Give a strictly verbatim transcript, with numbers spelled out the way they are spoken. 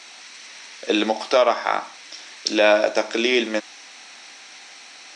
المقترحة لتقليل من